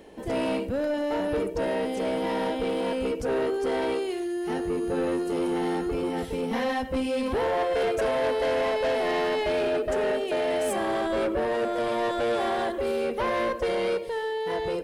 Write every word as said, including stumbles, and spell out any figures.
Happy birthday, happy, happy birthday. Happy birthday, happy, happy, happy birthday. Happy birthday, happy birthday, happy birthday.